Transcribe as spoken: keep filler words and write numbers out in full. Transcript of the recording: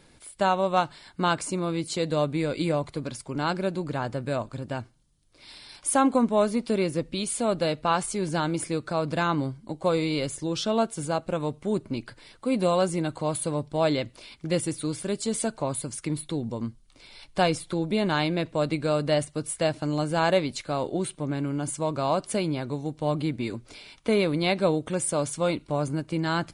stavova, Maksimović je dobio i Oktobarsku nagradu grada Beograda. Sam kompozitor je zapisao da je Pasiju zamislio kao dramu u kojoj je slušalac zapravo putnik koji dolazi na Kosovo polje, gde se susreće sa kosovskim stubom. Taj stub je naime podigao despot Stefan Lazarević kao uspomenu na svoga oca i njegovu pogibiju, te je u njega uklesao svoj poznati natpis